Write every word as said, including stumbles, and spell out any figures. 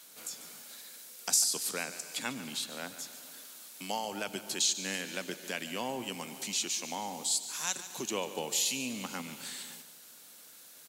از سفرت کم می شود. ما لب تشنه لب دریایمان پیش شماست، هر کجا باشیم هم